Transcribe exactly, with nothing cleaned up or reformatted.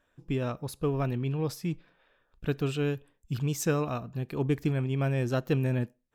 a ospevovanie minulosti, pretože ich myseľ a nejaké objektívne vnímanie je zatemnené